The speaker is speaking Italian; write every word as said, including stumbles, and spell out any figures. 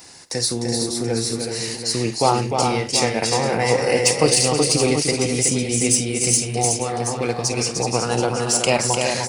Su, su, su, sui quanti eccetera, no? E, e poi ci sono tutti quegli effetti visivi che si, che si muovono, no? Quelle cose che si muovono nello schermo